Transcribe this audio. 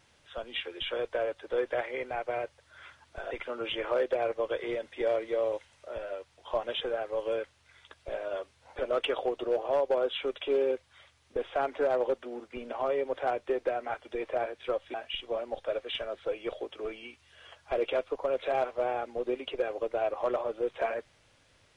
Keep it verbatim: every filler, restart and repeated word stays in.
ثانی شده. شاید در ابتدای دهه نود تکنولوژی های در واقع ای ام پی آر یا خوانش در واقع پلاک خودروها باعث شد که به سمت در واقع دوربین های متعدد در محدوده طرح ترافیک، شیوه های مختلف شناسایی خودرویی حرکت بکنه طرح و مدلی که در واقع در حال حاضر طرح